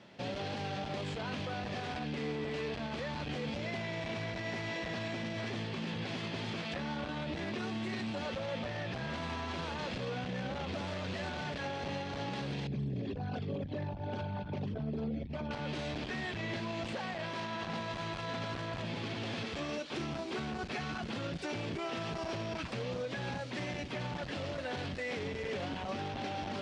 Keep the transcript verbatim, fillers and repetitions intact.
Sampai akhir hayat ini, jalan hidup kita berbeda. Aku hanya baru jalan, tidak punya satu ikatan dirimu sayang. Ku tunggu kau, ku tunggu, ku nanti kau, ku nanti awal.